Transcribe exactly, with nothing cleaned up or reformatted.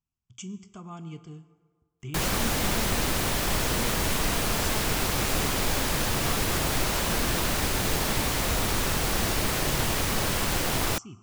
चिन्तितवान् यत् आसीत्।